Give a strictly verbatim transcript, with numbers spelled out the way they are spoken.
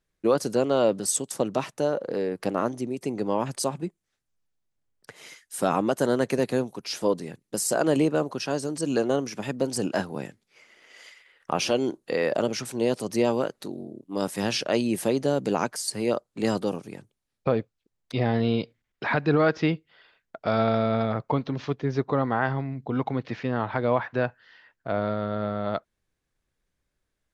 الوقت ده انا بالصدفة البحتة آه، كان عندي ميتنج مع واحد صاحبي. فعامة انا كده كده ما كنتش فاضي يعني، بس انا ليه بقى ما كنتش عايز انزل؟ لان انا مش بحب انزل القهوة يعني. عشان آه، انا بشوف ان هي تضييع وقت وما فيهاش اي فايدة، بالعكس هي ليها ضرر يعني. طيب، يعني لحد دلوقتي آه كنت المفروض تنزل كورة معاهم، كلكم متفقين على حاجة واحدة. آه